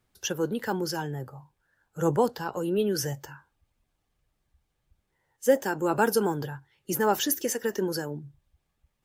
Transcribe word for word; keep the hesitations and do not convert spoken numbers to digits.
przewodnika muzealnego, robota o imieniu Zeta. Zeta była bardzo mądra i znała wszystkie sekrety muzeum.